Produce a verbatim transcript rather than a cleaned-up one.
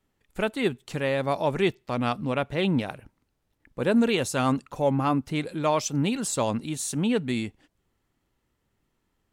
för att utkräva av ryttarna några pengar. På den resan kom han till Lars Nilsson i Smedby